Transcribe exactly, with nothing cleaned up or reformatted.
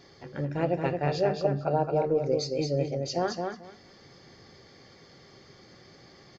Encara que a casa, com que l'àvia Lourdes és de defensar...